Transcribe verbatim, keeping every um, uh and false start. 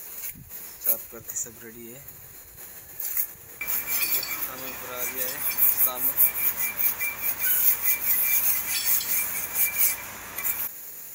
साफ करके सब रेडी है। समय पर आ गया है काम में।